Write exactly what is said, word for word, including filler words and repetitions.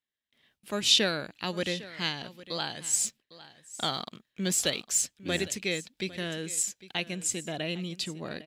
For sure, I would sure, have less, less um, mistakes, um, but mistakes. It's good because, because I can see that I need to work